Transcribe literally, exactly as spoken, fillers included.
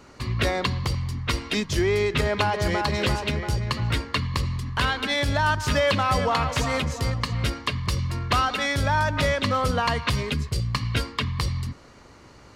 them, the trade them a trade it, and the locks them a wax it. Babylon them no like it.